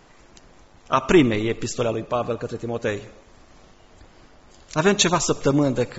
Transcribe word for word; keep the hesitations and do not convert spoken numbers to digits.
a primei epistole a lui Pavel către Timotei. Avem ceva săptămâni de